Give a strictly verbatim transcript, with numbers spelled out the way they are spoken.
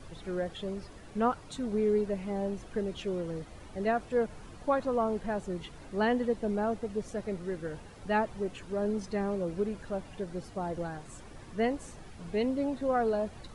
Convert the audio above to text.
directions, not to weary the hands prematurely, and after quite a long passage, landed at the mouth of the second river, that which runs down a woody cleft of the spyglass. Thence, bending to our left,